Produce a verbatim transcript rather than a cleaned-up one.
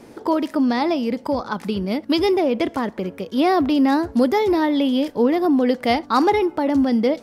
கோடிக்கும் மேல இருக்கும் அப்படின்னு மிகுந்த எதிர்பார்ப்பு இருக்கு. ஏன் அப்படின்னா முதல் நாள்லயே உலகம் முழுக்க அமரன் படம் வந்து